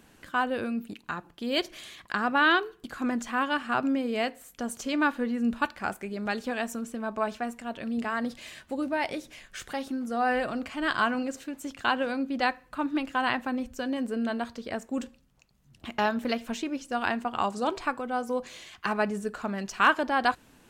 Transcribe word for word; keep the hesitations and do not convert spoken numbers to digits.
gerade irgendwie abgeht. Aber die Kommentare haben mir jetzt das Thema für diesen Podcast gegeben, weil ich auch erst so ein bisschen war, boah, ich weiß gerade irgendwie gar nicht, worüber ich sprechen soll und keine Ahnung, es fühlt sich gerade irgendwie, da kommt mir gerade einfach nichts so in den Sinn. Dann dachte ich erst, gut, ähm, vielleicht verschiebe ich es auch einfach auf Sonntag oder so, aber diese Kommentare da, dachte